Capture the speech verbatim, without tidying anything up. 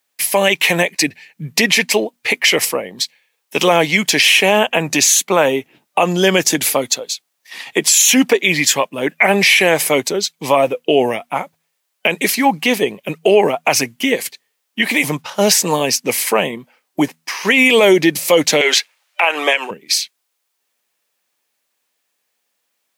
Wi-Fi connected digital picture frames that allow you to share and display unlimited photos. It's super easy to upload and share photos via the Aura app. And if you're giving an Aura as a gift, you can even personalize the frame with preloaded photos and memories.